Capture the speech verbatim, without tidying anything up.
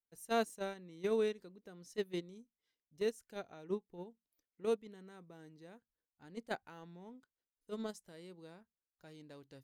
sasa ni Yoweri Kaguta Museveni, Jessica Alupo, Robina Nabanja, Anita Among, Thomas Tayebwa, Kahinda Utafiti.